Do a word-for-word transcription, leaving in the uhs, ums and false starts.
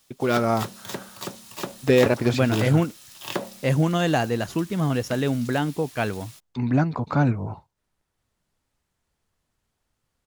película de Rápidos y Bueno, es Furiosos. un es uno de, la, de las últimas donde sale un blanco calvo. Un blanco calvo.